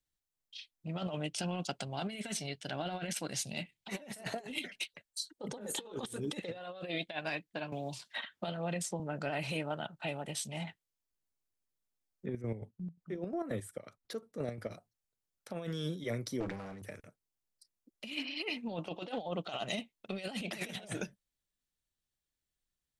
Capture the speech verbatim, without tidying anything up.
今のめっちゃおもろかった。もうアメリカ人言ったら笑われそうですね。外でタバコ吸って笑われみたいな言ったらもう笑われそうなぐらい平和な会話ですね。え、でも、え、思わないですか？ちょっとなんか、たまにヤンキーおるな、みたいな。えー、もうどこでもおるからね。上田に限らず。